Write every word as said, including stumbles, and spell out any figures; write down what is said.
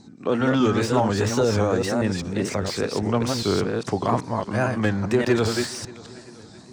Og nu lyder det som om, at jeg sidder og hører sådan en, en slags ungdomsprogram, men det er jo det, der